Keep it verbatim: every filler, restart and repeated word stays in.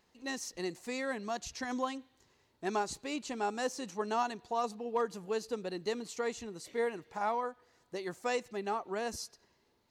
weakness and in fear and much trembling. And my speech and my message were not in plausible words of wisdom, but in demonstration of the Spirit and of power, that your faith may not rest